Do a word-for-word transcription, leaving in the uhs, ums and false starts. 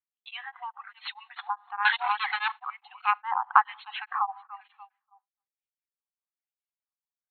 Ihre Revolution bestand darin, Bildprogramme an alle zu verkaufen.